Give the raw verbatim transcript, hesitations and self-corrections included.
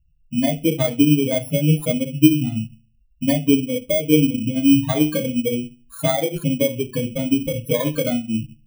ਮੈਂ ਤੁਹਾਡੀ ਨਿਰਾਸ਼ਾ ਨੂੰ ਸਮਝਦੀ ਹਾਂ। ਮੈਂ ਗੁਣਵੱਤਾ ਦੇ ਮੁੱਦਿਆਂ ਨੂੰ ਹੱਲ ਕਰਨ ਲਈ ਸਾਰੇ ਸੰਭਵ ਵਿਕਲਪਾਂ ਦੀ ਪੜਤਾਲ ਕਰਾਂਗੀ।